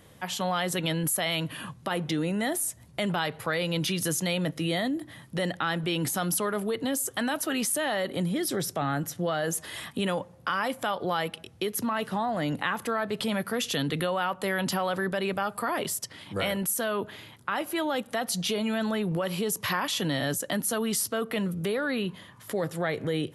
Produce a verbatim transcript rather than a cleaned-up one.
rationalizing and saying, by doing this and by praying in Jesus' name at the end, then I'm being some sort of witness. And that's what he said in his response was, you know, I felt like it's my calling after I became a Christian to go out there and tell everybody about Christ. Right. And so I feel like that's genuinely what his passion is. And so he's spoken very forthrightly